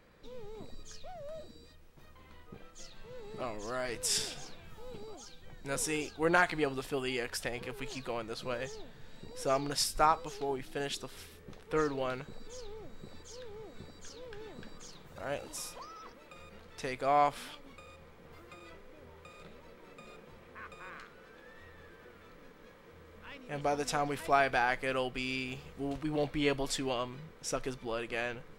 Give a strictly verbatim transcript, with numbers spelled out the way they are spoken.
Alright. Now see, we're not going to be able to fill the E X tank if we keep going this way. So I'm going to stop before we finish the f third one. Alright, let's take off. And by the time we fly back, it'll be, we'll, we won't be able to um suck his blood again.